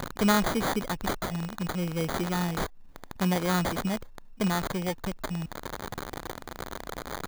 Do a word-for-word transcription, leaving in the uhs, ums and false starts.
The master stood up his pen until he raised his eyes. When their glances met, the master had kept him.